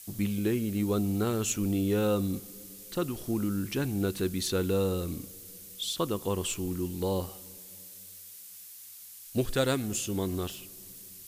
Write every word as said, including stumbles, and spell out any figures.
بالليل والناس نيام تدخل الجنة بسلام. Sadaka Resulullah. Muhterem Müslümanlar,